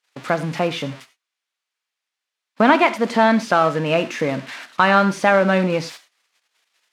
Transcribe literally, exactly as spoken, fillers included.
or presentation. When I get to the turnstiles in the atrium, I unceremonious